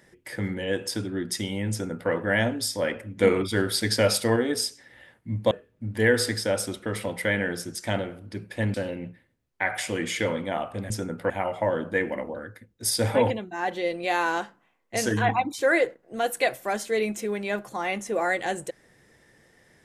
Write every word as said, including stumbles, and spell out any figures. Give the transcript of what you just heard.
commit to the routines and the programs, like those are success stories. But their success as personal trainers, it's kind of dependent on actually showing up and it's in the how hard they want to work. I can So, imagine, yeah. so And I, you, I'm sure it must get frustrating too when you have clients who aren't as